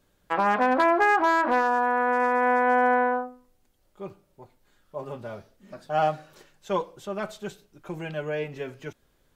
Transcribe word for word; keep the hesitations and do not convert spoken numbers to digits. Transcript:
Good. Well, well done, Darry. Um, so, so that's just covering a range of just